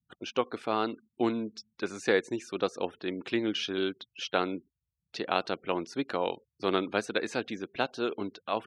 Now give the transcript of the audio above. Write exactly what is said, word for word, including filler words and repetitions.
einen Stock gefahren. Und das ist ja jetzt nicht so, dass auf dem Klingelschild stand Theater Plauen-Zwickau, sondern, weißt du, da ist halt diese Platte und auf